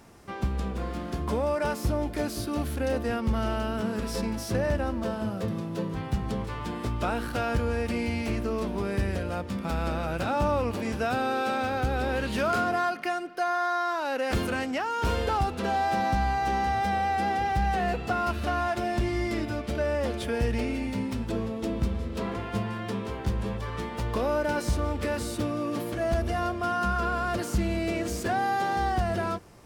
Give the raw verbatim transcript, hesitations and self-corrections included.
Corazón que sufre de amar sin ser amado, pájaro herido vuela para olvidar, llora al cantar extrañándote, pájaro herido, pecho herido, corazón que sufre de amar sin ser amado.